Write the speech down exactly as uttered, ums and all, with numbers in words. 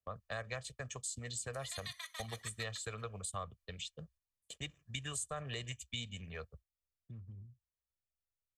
Eğer gerçekten çok sinir hissedersem on dokuzlu yaşlarımda bunu sabitlemiştim. Gidip Beatles'tan Let It Be dinliyordum. Hı hı.